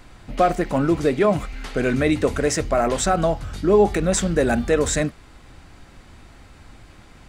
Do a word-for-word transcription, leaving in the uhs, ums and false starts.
Parte con Luuk de Jong, pero el mérito crece para Lozano luego que no es un delantero centro